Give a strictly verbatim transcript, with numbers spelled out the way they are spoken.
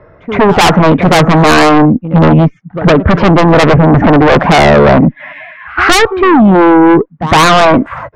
two thousand eight, two thousand nine, you know, you like pretending that everything was going to be okay. And how do you balance